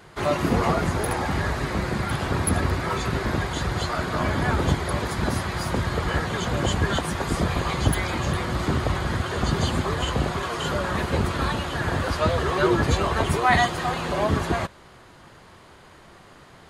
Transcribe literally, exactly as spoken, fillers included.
That's why I tell you all the time.